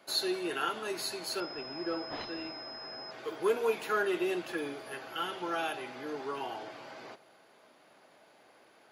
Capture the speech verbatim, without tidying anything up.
see, and I may see something you don't see, but when we turn it into an I'm right and you're wrong,